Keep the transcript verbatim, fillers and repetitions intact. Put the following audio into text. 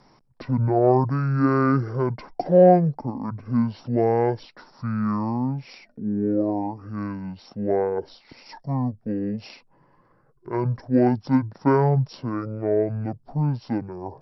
Thénardier had conquered his last fears, or his last scruples, and was advancing on the prisoner.